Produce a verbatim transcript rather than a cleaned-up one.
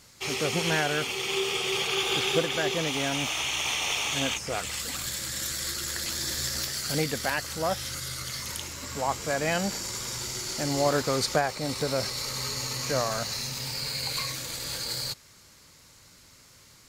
It doesn't matter. Just put it back in again, and it sucks. I need to back flush, lock that end, and water goes back into the jar.